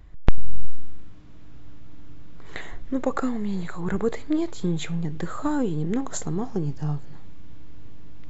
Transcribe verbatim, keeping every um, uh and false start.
ну пока у меня никакой работы нет я ничего не отдыхаю я немного сломала недавно